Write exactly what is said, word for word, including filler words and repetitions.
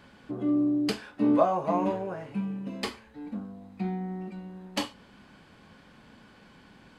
Walk home.